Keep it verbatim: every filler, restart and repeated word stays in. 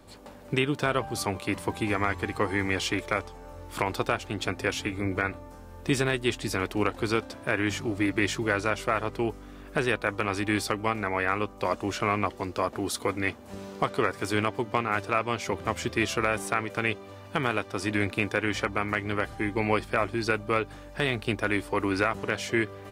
Délutánra huszonkét fokig emelkedik a hőmérséklet. Fronthatás nincsen térségünkben. tizenegy és tizenöt óra között erős u vé bé sugárzás várható, ezért ebben az időszakban nem ajánlott tartósan a napon tartózkodni. A következő napokban általában sok napsütésre lehet számítani, emellett az időnként erősebben megnövekvő gomoly felhőzetből helyenként előfordul záporeső,